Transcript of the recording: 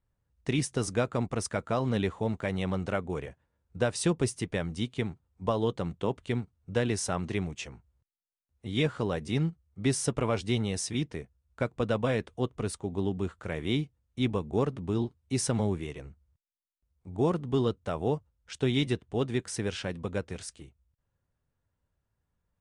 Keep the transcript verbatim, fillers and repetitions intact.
Триста с гаком проскакал на лихом коне Мандрагоре, да все по степям диким, болотам топким, да лесам дремучим. Ехал один, без сопровождения свиты, как подобает отпрыску голубых кровей, ибо горд был и самоуверен. Горд был от того, что едет подвиг совершать богатырский.